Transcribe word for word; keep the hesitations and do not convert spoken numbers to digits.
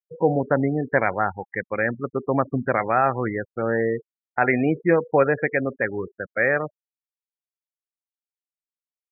como también el trabajo, que por ejemplo tú tomas un trabajo y eso es, al inicio puede ser que no te guste, pero